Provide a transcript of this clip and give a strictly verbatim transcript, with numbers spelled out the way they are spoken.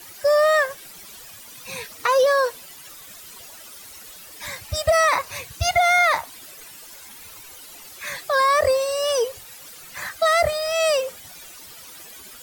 Aku. Ayo. Tidak, tidak. Lari. Lari.